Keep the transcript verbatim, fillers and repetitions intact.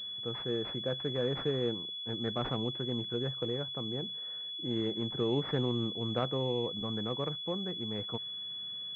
Entonces sí cacho que a veces me pasa mucho que mis propios colegas también y introducen un, un dato donde no corresponde y me desconfío.